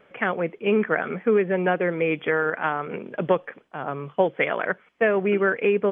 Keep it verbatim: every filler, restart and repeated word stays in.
account with Ingram, who is another major um, book um, wholesaler. So we were able